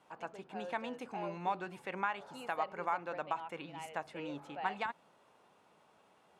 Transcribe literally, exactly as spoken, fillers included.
tecnicamente come un modo di fermare chi stava provando ad abbattere gli Stati Uniti, ma gli